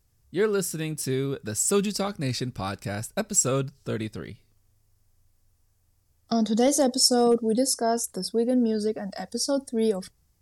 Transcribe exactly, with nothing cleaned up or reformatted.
You're listening to the Soju Talk Nation podcast, episode thirty-three. On today's episode, we discuss this week in music and episode three of